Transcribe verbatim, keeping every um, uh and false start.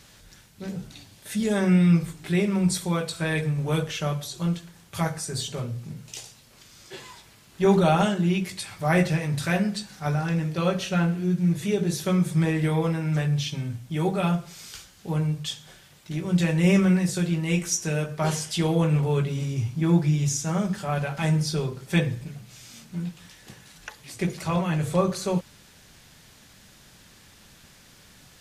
vielen Plenumsvorträgen, Workshops und Praxisstunden. Yoga liegt weiter im Trend. Allein in Deutschland üben vier bis fünf Millionen Menschen Yoga und die Unternehmen ist so die nächste Bastion, wo die Yogis äh, gerade Einzug finden. Es gibt kaum eine Volkshochschule